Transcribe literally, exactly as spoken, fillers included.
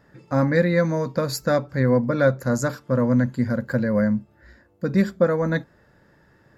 عامر یم او تاسو ته په یوه بله تازه خپرونه کې هرکلی وایم. په دې خپرونه